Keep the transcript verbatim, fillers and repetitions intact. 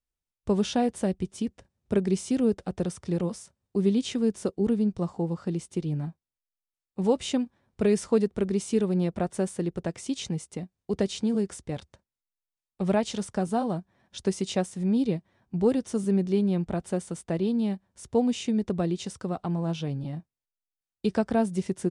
Повышается аппетит, прогрессирует атеросклероз, увеличивается уровень плохого холестерина. В общем, происходит прогрессирование процесса липотоксичности, уточнила эксперт. Врач рассказала, что сейчас в мире борются с замедлением процесса старения с помощью метаболического омоложения. И как раз дефицит